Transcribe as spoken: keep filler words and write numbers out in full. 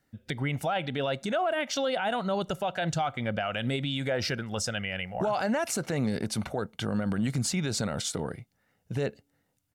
the green flag to be like, you know what, actually, I don't know what the fuck I'm talking about, and maybe you guys shouldn't listen to me anymore. Well, and that's the thing that it's important to remember, and you can see this in our story, that